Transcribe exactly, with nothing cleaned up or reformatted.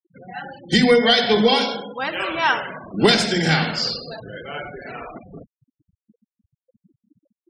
He went right to what? Westinghouse. Westinghouse.